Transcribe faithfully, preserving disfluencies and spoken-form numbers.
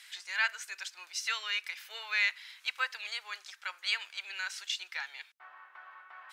жизнерадостные, то, что мы веселые, кайфовые, и поэтому не было никаких проблем именно с учениками.